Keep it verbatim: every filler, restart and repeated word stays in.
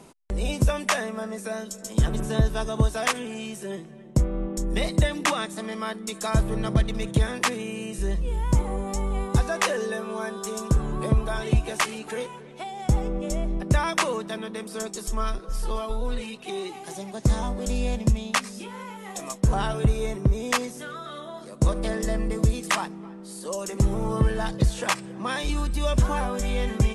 Need some time on myself. Me and myself I go about a reason. Make them go and say me mad because with nobody me can't reason. Yeah. As I tell them one thing, them gonna leak a secret. I talk about I know them circle smart, so I won't leak it. Cause them go talk with the enemies. Yeah. Them a par with the enemies. No. You go tell them the weak spot, so them know we like the strap. My youth, you a par with the enemies.